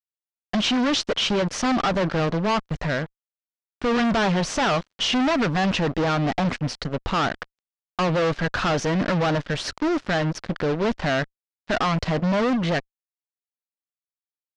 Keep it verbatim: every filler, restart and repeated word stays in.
and she wished that she had some other girl to walk with her, for when by herself she never ventured beyond the entrance to the park, although if her cousin or one of her school friends could go with her, her aunt had no objection.